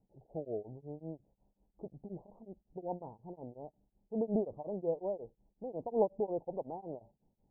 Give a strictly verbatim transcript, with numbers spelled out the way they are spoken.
โอ้โหมึงคือดูเขาทำตัวหมาขนาดเนี้ยคือมึงดีกว่าเขาตั้งเยอะเว้ยไม่เห็นต้องลดตัวไปคบกับแม่งเลย